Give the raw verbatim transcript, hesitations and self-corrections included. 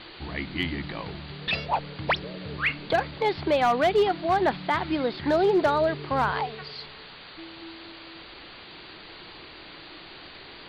Right, here you go. Darkness may already have won a fabulous million dollar prize.